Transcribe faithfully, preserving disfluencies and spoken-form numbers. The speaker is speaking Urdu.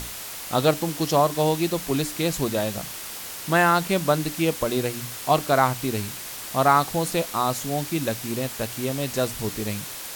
اگر تم کچھ اور کہو گی تو پولیس کیس ہو جائے گا۔ میں آنکھیں بند کیے پڑی رہی اور کراہتی رہی اور آنکھوں سے آنسوؤں کی لکیریں تکیے میں جذب ہوتی رہیں۔